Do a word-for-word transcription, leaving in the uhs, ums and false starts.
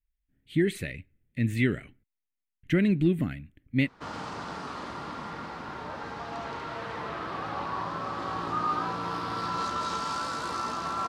Hearsay, and Zero. Joining Bluevine meant...